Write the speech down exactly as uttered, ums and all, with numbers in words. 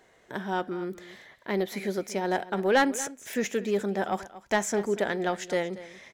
haben eine psychosoziale Ambulanz für Studierende. Auch das sind gute Anlaufstellen,